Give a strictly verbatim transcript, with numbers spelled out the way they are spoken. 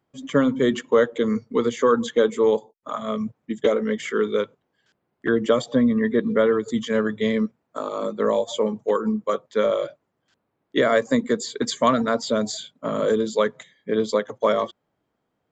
turn the page quick, and with a shortened schedule, um, you've got to make sure that you're adjusting and you're getting better with each and every game. Uh, they're all so important, but uh, yeah, I think it's it's fun in that sense. Uh, it is like it is like a playoff.